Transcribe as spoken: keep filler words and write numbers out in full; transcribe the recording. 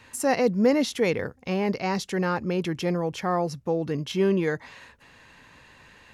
NASA Administrator and astronaut Major General Charles Bolden Junior